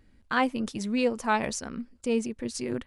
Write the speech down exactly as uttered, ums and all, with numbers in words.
I think he's real tiresome, Daisy pursued.